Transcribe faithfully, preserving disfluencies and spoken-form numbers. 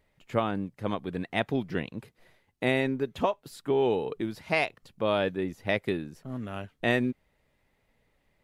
to try and come up with an apple drink. And the top score, it was hacked by these hackers. Oh, no. And